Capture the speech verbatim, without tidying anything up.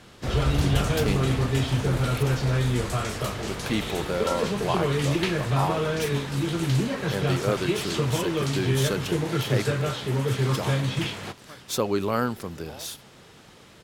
The people that are like and the other troops that could do such a capable job. So we learn from this.